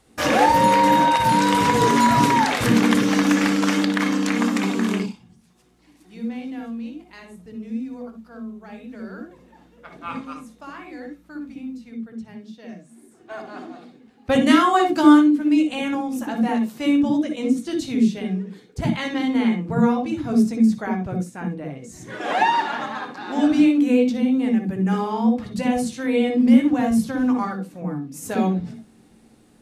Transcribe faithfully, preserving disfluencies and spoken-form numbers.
You may know me as the New Yorker writer who was fired for being too pretentious. But now I've gone from the annals of that fabled institution to M N N, where I'll be hosting Scrapbook Sundays. We'll be engaging in a banal, pedestrian, Midwestern art form. So